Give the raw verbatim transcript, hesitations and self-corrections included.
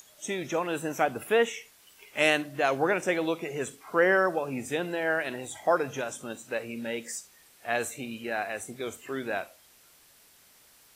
two, Jonah is inside the fish. And uh, we're going to take a look at his prayer while he's in there and his heart adjustments that he makes as he uh, as he goes through that.